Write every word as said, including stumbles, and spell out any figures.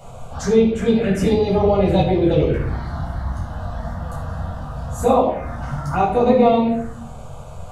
Drink, drink until everyone is happy with the look. So, after the gun,